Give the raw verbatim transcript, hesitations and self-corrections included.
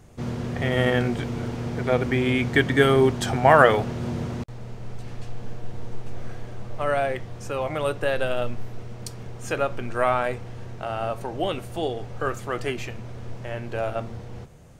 and it ought to be good to go tomorrow. Alright, so I'm going to let that um, set up and dry uh, for one full Earth rotation, and um,